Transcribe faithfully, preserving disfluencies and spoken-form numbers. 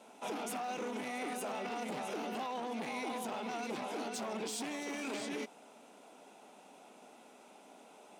سر میزنن پا میزنن چون شیر